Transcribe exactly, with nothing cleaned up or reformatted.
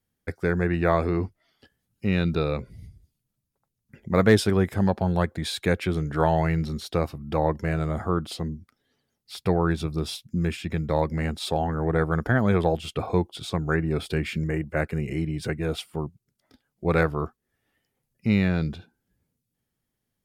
there, maybe Yahoo. And, uh, but I basically come up on like these sketches and drawings and stuff of Dogman, and I heard some stories of this Michigan Dogman song or whatever. And apparently it was all just a hoax that some radio station made back in the eighties, I guess, for whatever. And